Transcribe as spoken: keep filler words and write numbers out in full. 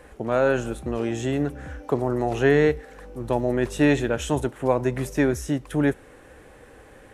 fromage, de son origine, comment le manger. Dans mon métier, j'ai la chance de pouvoir déguster aussi tous les